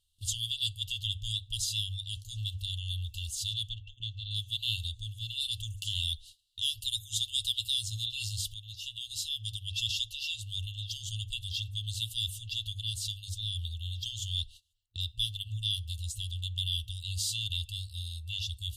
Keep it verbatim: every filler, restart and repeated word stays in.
Diciamo che potete poi passiamo a commentare le notizie. L'apertura dell'Avvenire, Polveriera Turchia, anche l'accusa nuova kamikaze dell'ISIS per l'eccidio di sabato, ma c'è scetticismo. Il religioso rapito cinque mesi fa è fuggito grazie a un islamico. Il religioso è padre Murad, che è stato liberato in Siria, che eh, dice che